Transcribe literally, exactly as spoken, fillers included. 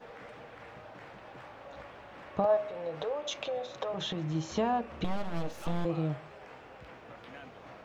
Папины дочки, сто шестьдесят первая серия.